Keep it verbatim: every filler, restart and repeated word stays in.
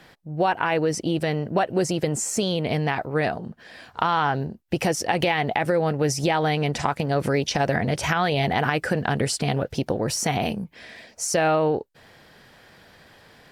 what I was even, what was even seen in that room. Um, because again, everyone was yelling and talking over each other in Italian, and I couldn't understand what people were saying. So